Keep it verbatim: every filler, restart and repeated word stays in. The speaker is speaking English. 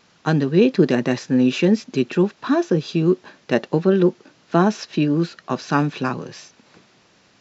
On the way to their destinations, they drove past a hill that overlooked vast fields of sunflowers.